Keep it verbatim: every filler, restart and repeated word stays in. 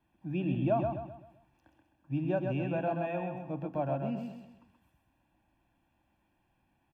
Vilja. Vilja de være med og håpe paradis?